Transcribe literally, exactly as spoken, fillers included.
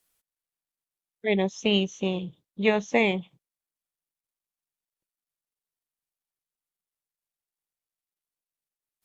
Bueno, sí, sí, yo sé.